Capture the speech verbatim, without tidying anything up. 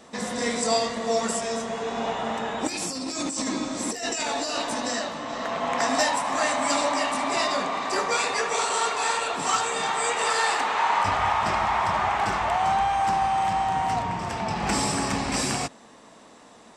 States Armed Forces, we salute you, send our love to them, and let's pray we all get together to rock and roll our man and party every day!